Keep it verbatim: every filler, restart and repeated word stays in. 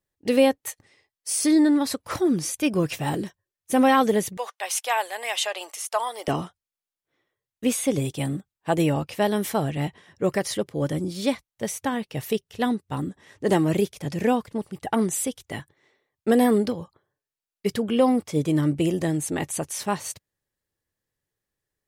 Du vet, synen var så konstig igår kväll. Sen var jag alldeles borta i skallen när jag körde in till stan idag. Visserligen hade jag kvällen före råkat slå på den jättestarka ficklampan när den var riktad rakt mot mitt ansikte. Men ändå, det tog lång tid innan bilden som etsats fast.